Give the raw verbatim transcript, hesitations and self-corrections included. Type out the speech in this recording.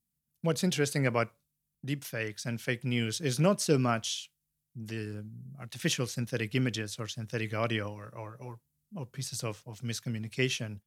what's interesting about deepfakes and fake news is not so much the artificial synthetic images or synthetic audio or or, or, or pieces of, of miscommunication.